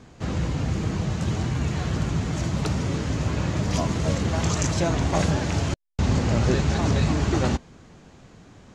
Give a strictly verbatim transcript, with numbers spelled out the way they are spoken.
好，香好。